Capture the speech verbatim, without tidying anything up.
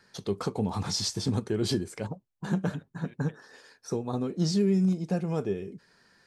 ちょっと過去の話してしまってよろしいですか？そう、まあ、あの、移住に至るまで、